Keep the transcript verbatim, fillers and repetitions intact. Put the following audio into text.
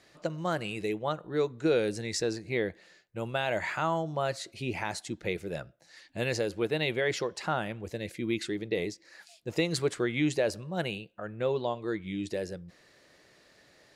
the money, they want real goods. And he says here, no matter how much he has to pay for them. And it says, within a very short time, within a few weeks or even days, the things which were used as money are no longer used as a